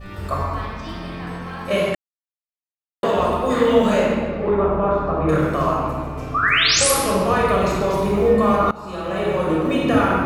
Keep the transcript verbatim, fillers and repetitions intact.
Ehkä kuilulohet uivat vastavirtaan. Porson paikallispostin mukaan asialle ei voinut mitään.